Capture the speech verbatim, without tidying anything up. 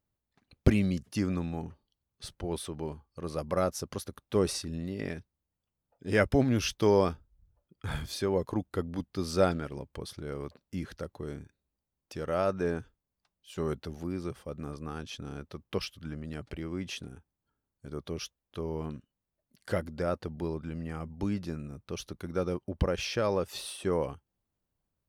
примитивному способу разобраться, просто кто сильнее. Я помню, что все вокруг как будто замерло после вот их такой тирады. Все это вызов однозначно. Это то, что для меня привычно. Это то, что когда-то было для меня обыденно. То, что когда-то упрощало все.